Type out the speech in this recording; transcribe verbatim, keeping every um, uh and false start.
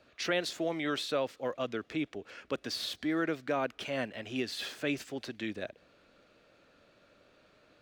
transform yourself or other people, but the Spirit of God can, and he is faithful to do that.